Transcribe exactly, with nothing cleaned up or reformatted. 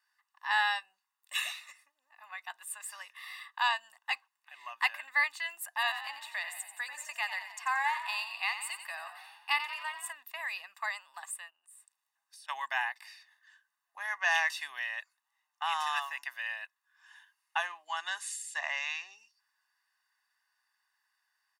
Um, oh my god, this is so silly. Um, a, I love that. A convergence of interests brings together Katara, Aang, and Zuko, and we learn some very important lessons. So we're back. We're back. Into it. Into um, the thick of it. I want to say